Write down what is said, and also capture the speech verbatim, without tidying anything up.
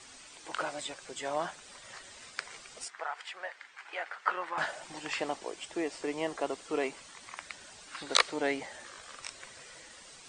pokazać, jak to działa. Sprawdźmy, jak krowa może się napoić. Tu jest rynienka, do której, do której